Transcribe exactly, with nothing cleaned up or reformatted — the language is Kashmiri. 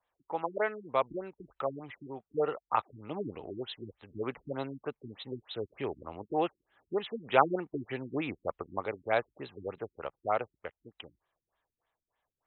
Kumaran Babban kaum Shurukar Aknamur, yet David Canan Tinsin Sergio, Namutos, which was German pension Greece, Magar gas is worth the Saraptar spectrum.